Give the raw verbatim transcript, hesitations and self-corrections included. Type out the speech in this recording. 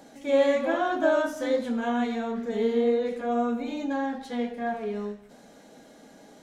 Wszystkiego dosyć mają, tylko wina czekają.